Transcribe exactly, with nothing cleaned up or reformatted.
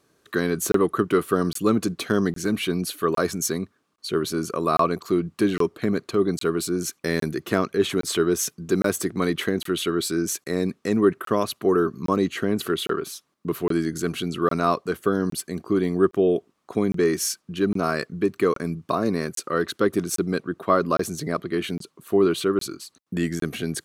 granted several crypto firms limited term exemptions for licensing. Services allowed include digital payment token services and account issuance service, domestic money transfer services, and inward cross-border money transfer service. Before these exemptions run out, the firms, including Ripple, Coinbase, Gemini, BitGo, and Binance, are expected to submit required licensing applications for their services. The exemptions